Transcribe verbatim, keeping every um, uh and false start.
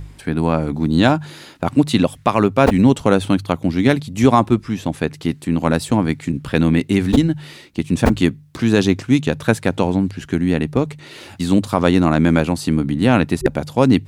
suédois Gunilla. Par contre, il ne leur parle pas d'une autre relation extra-conjugale qui dure un peu plus, en fait, qui est une relation avec une prénommée Evelyn, qui est une femme qui est plus âgée que lui, qui a treize quatorze ans de plus que lui à l'époque. Ils ont travaillé dans la même agence immobilière, elle était sa patronne, et